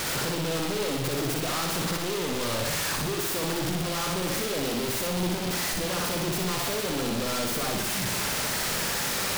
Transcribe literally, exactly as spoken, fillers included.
Putting them in, taking to the entrepreneur world. There's so many people out there killing it. There's so many people that I'm taking to my family, bro. It's like,